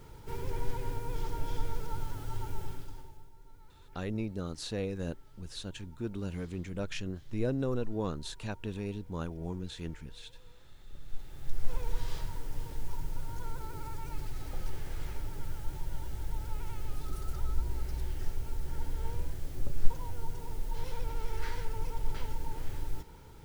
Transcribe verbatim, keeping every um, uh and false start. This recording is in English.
I need not say that, with such a good letter of introduction, the unknown at once captivated my warmest interest.